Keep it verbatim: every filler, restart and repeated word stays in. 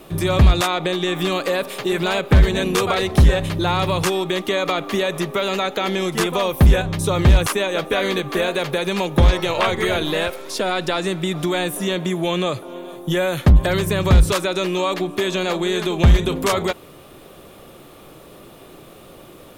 Dear my lab and living on earth, if not a parent and nobody care. Love a whole been care about peer, the person that come in will give up fear. So me I say your parent the bed, that bed in my goal again all girl left. Shout out Jazz and be do and see and be one up. Yeah, everything for the source I don't know I go page on the way the one you the progress.